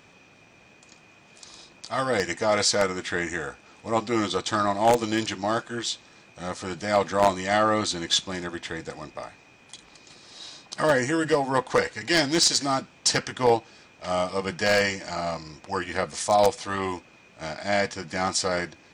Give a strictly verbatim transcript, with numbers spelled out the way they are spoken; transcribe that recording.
Alright, it got us out of the trade here. What I'll do is I'll turn on all the ninja markers uh, for the day. I'll draw on the arrows and explain every trade that went by. Alright, here we go real quick. Again, this is not typical uh, of a day um, where you have the follow through, uh, add to the downside